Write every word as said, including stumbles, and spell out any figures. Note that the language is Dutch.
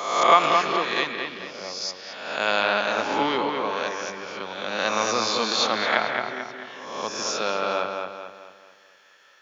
kan niet in. Uh, en dat voel je ook wel echt in de film. En dan is het zo een beetje naar elkaar. Wat is... Uh,